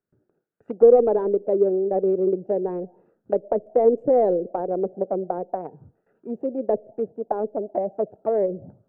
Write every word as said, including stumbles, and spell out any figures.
Siguro marami kayong naririnig dyan na nagpa-stem cell para mas mukhang bata. Easily, that's fifty thousand pesos per